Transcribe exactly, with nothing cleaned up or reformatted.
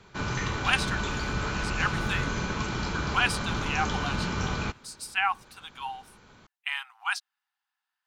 Western is everything west of the Appalachian Mountains, south to the Gulf, and west